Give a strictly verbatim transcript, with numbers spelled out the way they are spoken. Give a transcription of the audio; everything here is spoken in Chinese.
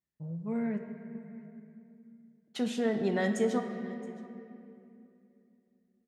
口味儿就是你能接受